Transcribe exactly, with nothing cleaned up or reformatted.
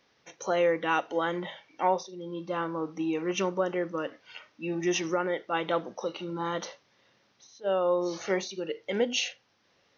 player.blend. Also going to need to download the original Blender, but you just run it by double clicking that. So first you go to image,